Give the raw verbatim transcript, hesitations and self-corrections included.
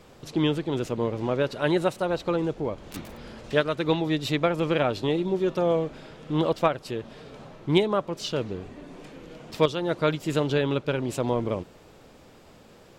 polskim językiem ze sobą rozmawiać, a nie zastawiać kolejne pułapki. Ja dlatego mówię dzisiaj bardzo wyraźnie i mówię to otwarcie. Nie ma potrzeby tworzenia koalicji z Andrzejem Leperem i Samoobroną.